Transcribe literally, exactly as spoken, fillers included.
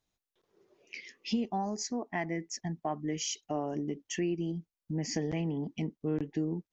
He also edits and publishes a literary miscellany in Urdu.